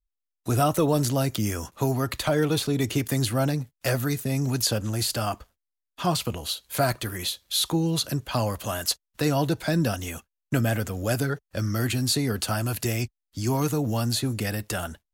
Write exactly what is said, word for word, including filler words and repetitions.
Without the ones like you, who work tirelessly to keep things running, everything would suddenly stop. Hospitals, factories, schools, and power plants, they all depend on you. No matter the weather, emergency, or time of day, you're the ones who get it done.